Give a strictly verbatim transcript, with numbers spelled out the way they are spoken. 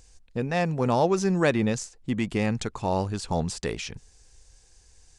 And then, when all was in readiness, he began to call his home station.